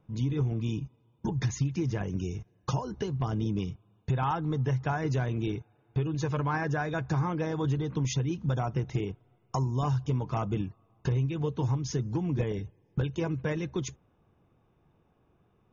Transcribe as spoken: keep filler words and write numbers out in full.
जीरे होंगी वो घसीटे जाएंगे खौलते पानी में, फिर आग में दहकाए जाएंगे। फिर उनसे फरमाया जाएगा कहां गए वो जिन्हें तुम शरीक बनाते थे अल्लाह के मुकाबिल? कहेंगे वो तो हमसे गुम गए, बल्कि हम पहले कुछ